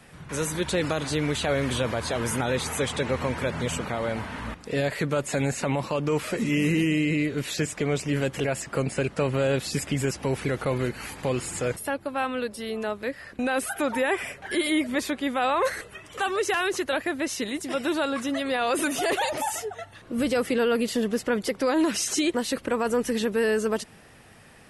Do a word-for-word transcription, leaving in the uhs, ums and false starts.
Zazwyczaj bardziej musiałem grzebać, aby znaleźć coś, czego konkretnie szukałem. Ja chyba ceny samochodów i wszystkie możliwe trasy koncertowe wszystkich zespołów rockowych w Polsce. Stalkowałam ludzi nowych na studiach i ich wyszukiwałam. Tam musiałam się trochę wysilić, bo dużo ludzi nie miało zdjęć. Wydział Filologiczny, żeby sprawdzić aktualności naszych prowadzących, żeby zobaczyć